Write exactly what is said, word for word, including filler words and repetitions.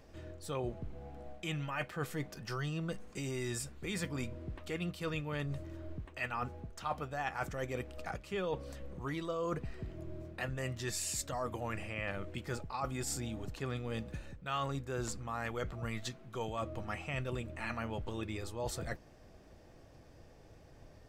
So in my perfect dream is basically getting Killing Wind, and on top of that, after I get a, a kill, reload, and then just start going ham. Because obviously with Killing Wind, not only does my weapon range go up, but my handling and my mobility as well. So I